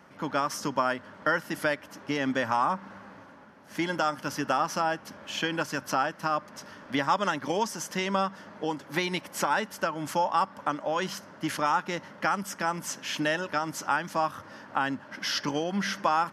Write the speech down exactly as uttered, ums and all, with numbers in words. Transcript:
Gasto bei Earth Effect GmbH. Vielen Dank, dass ihr da seid. Schön, dass ihr Zeit habt. Wir haben ein großes Thema und wenig Zeit. Darum vorab an euch die Frage ganz, ganz schnell, ganz einfach. Ein Stromspar